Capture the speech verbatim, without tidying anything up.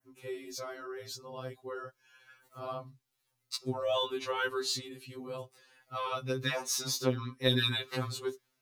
four oh one Ks, I R As, and the like, where um, we're all in the driver's seat, if you will. Uh, that that system, and then it comes with